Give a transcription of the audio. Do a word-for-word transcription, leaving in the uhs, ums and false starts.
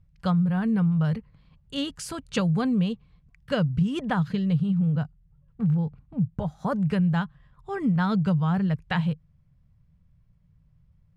کمرہ نمبر ایک سو چون میں کبھی داخل نہیں ہوں گا۔ وہ بہت گندا اور ناگوار لگتا ہے۔